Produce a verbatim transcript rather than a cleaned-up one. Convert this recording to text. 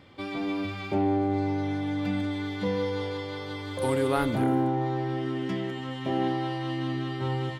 Oriolander.